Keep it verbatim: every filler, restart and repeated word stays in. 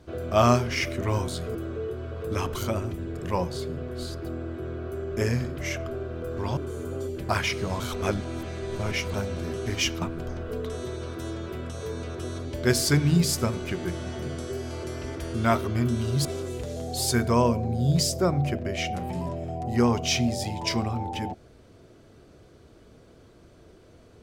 اشک رازی، لبخند رازی است. عشق را اشک اخمل و اشقند عشقم بود. قصه نیستم که بگویی، نغمه نیست، صدا نیستم که بشنوی، یا چیزی چنان که